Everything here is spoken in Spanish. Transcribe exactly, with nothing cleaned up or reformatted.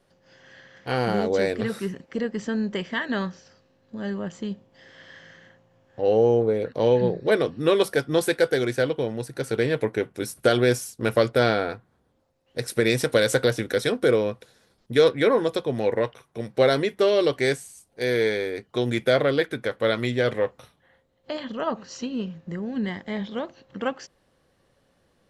De Ah, hecho, bueno. creo que, creo que son tejanos o algo así. Oh, ve- oh, bueno, no los ca- no sé categorizarlo como música sureña porque pues tal vez me falta experiencia para esa clasificación, pero yo, yo lo noto como rock. Como para mí todo lo que es eh, con guitarra eléctrica, para mí ya es rock. Es rock, sí, de una, es rock, rock